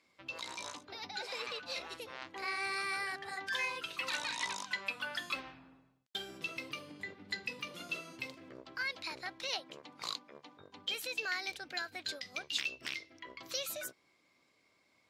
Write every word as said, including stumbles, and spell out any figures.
I'm Peppa Pig. This is my little brother George. This is